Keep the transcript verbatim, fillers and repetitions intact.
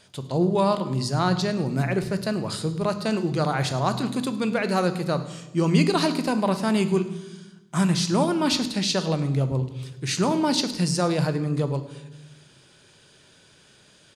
تطور مزاجا ومعرفة وخبرة، وقرأ عشرات الكتب من بعد هذا الكتاب. يوم يقرأ هالكتاب مرة ثانية يقول أنا شلون ما شفت هالشغلة من قبل، شلون ما شفت هالزاوية هذه من قبل.